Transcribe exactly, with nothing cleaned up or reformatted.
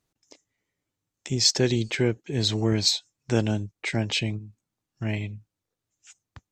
The steady drip is worse than a drenching rain.